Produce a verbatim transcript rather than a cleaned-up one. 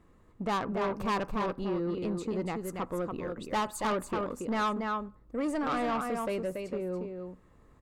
that will that catapult, catapult you into, into the next, the next couple, couple of years. Of years. That's, That's how it feels. How it feels. Now, now, the reason, the reason I also I say also this, say too, this too